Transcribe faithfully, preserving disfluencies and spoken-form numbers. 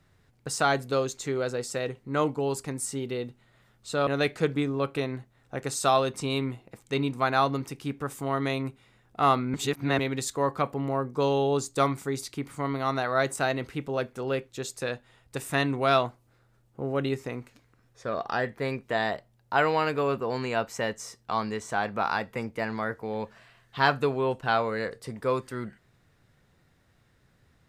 besides those two, as I said, no goals conceded. So, you know, they could be looking like a solid team if they need Wijnaldum to keep performing. Um, maybe to score a couple more goals, Dumfries to keep performing on that right side, and people like De Ligt just to defend well. Well, what do you think? So I think that I don't want to go with only upsets on this side, but I think Denmark will have the willpower to go through